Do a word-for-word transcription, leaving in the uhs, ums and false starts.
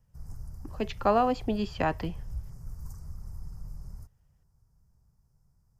махачкала восьмидесятый